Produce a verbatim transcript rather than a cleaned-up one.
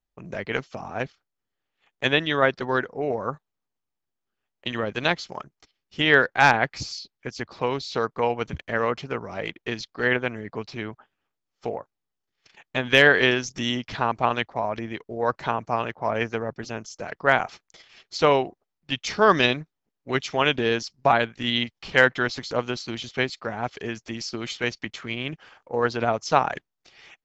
negative five. And then you write the word or, and you write the next one. Here, x, it's a closed circle with an arrow to the right, is greater than or equal to four. And there is the compound equality, the or compound equality that represents that graph. So determine which one it is by the characteristics of the solution space graph. Is the solution space between or is it outside?